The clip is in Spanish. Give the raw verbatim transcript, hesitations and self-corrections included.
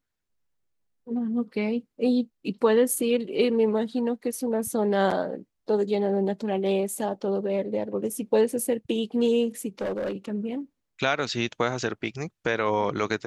Ah, ok. Y, y puedes ir, eh, me imagino que es una zona todo llena de naturaleza, todo verde, árboles, y puedes hacer picnics y todo ahí también. Claro, sí, puedes hacer picnic, pero lo que